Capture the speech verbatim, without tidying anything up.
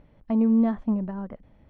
I knew nothing about it.